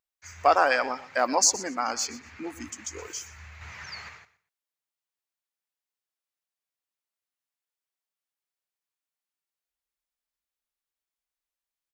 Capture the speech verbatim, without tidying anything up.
para ela. É a nossa homenagem no vídeo de hoje.